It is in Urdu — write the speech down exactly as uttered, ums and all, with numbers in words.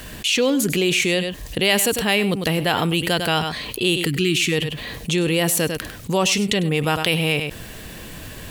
شولز گلیشیئر ریاست ہائے متحدہ امریکہ کا ایک گلیشیئر جو ریاست واشنگٹن میں واقع ہے۔